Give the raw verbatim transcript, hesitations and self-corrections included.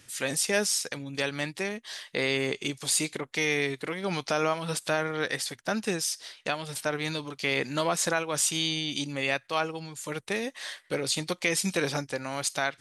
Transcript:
influencias eh, mundialmente. Eh, y pues sí, creo que, creo que como tal vamos a estar expectantes y vamos a estar viendo porque no va a ser algo así inmediato, algo muy fuerte, pero siento que es interesante, ¿no? Estar